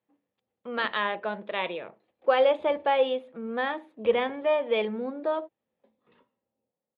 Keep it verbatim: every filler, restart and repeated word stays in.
Ma al contrario. ¿Cuál es el país más grande del mundo?